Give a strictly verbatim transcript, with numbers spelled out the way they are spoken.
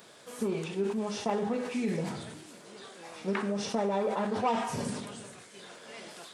Je veux que mon cheval recule. Je veux que mon cheval aille à droite.